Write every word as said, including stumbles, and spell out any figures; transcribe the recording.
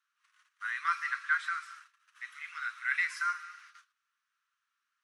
Además de las playas, el turismo de naturaleza